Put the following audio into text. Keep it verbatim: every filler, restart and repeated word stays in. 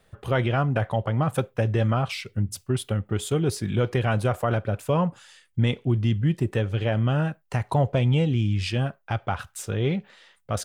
programme d'accompagnement. En fait, ta démarche, un petit peu, c'est un peu ça. Là, c'est, là tu es rendu à faire la plateforme, mais au début, tu étais vraiment, tu accompagnais les gens à partir. Parce